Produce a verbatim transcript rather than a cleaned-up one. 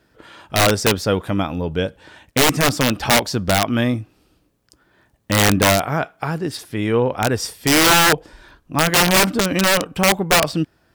Uh, this episode will come out in a little bit. Anytime someone talks about me, and uh, I, I just feel, I just feel like I have to, you know, talk about some.